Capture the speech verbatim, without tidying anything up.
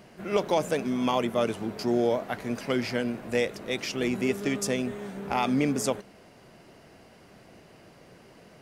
Look, I think Māori voters will draw a conclusion that actually their thirteen uh, members of